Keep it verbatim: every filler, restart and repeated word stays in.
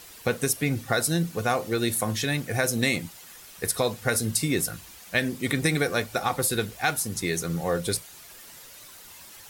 But this being present without really functioning, it has a name. It's called presenteeism. And you can think of it like the opposite of absenteeism, or just